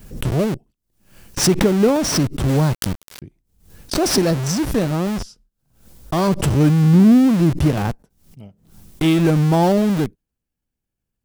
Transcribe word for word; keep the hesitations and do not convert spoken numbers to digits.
trop. C'est que là, c'est toi qui es touché. Ça, c'est la différence entre nous, les pirates, ouais. et le monde